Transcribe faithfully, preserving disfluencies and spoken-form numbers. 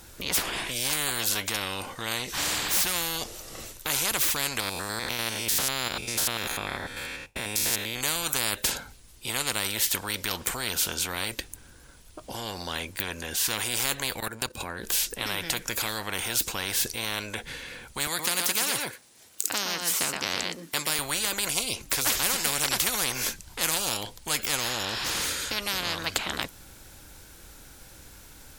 years ago, right? So I had a friend over, and he saw, he saw a car, and he said, you know that, you know that I used to rebuild Priuses, right? Oh my goodness. So he had me order the parts, and mm-hmm. I took the car over to his place, and we worked on it together. Oh, that's so good. And by we, I mean he, because I don't know what I'm doing at all. Like, at all. You're not a mechanic.